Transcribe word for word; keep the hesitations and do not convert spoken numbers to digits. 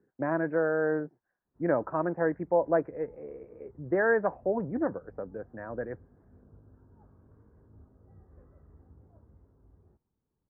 managers, you know, commentary people. Like, it, it, there is a whole universe of this now that if